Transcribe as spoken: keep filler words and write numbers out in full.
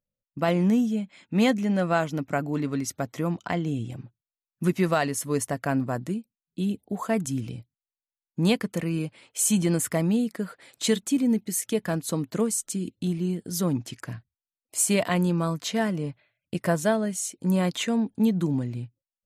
Больные медленно-важно прогуливались по трем аллеям, выпивали свой стакан воды и уходили. Некоторые, сидя на скамейках, чертили на песке концом трости или зонтика. Все они молчали и, казалось, ни о чем не думали,